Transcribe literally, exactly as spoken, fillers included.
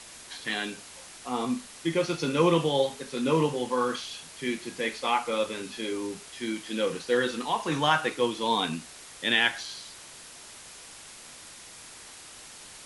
and um, because it's a notable it's a notable verse to to take stock of and to to to notice. There is an awfully lot that goes on in Acts